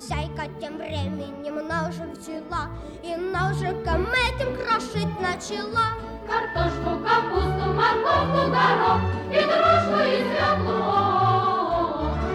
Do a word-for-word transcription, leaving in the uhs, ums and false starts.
Хозяйка тем временем нож взяла и ножиком этим крошить начала. Картошку, капусту, морковку, горох и грушу, и свеклу.